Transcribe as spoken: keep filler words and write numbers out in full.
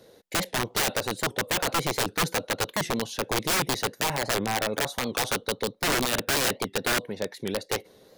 Keskpank teatas, et suhtub väga tõsiselt tõstatatud küsimusse, kuid leidis, et vähesel määral rasva on kasutatud polümeerpelletite tootmiseks, millest tehti